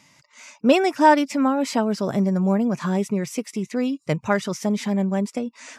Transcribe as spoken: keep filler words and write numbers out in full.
Mainly cloudy tomorrow. Showers will end in the morning with highs near sixty-three, then partial sunshine on Wednesday.